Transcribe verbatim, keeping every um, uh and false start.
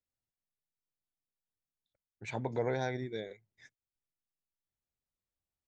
مش حابة تجربي حاجة جديدة يعني؟